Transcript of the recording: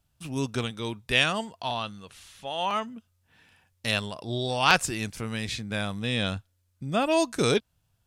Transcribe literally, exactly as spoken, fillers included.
We're going to go down on the farm, and lots of information down there. Not all good.